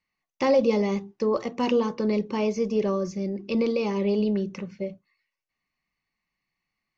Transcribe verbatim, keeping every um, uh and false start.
Tale dialetto è parlato nel paese di Rosen e nelle aree limitrofe.